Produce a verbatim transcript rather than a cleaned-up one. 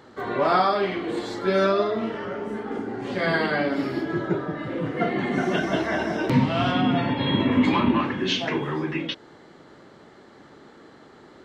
While you still can. uh, to unlock this door with the